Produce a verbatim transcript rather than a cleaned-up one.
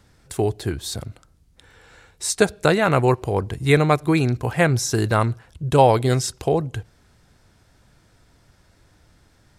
tvåtusen. Stötta gärna vår podd genom att gå in på hemsidan Dagens podd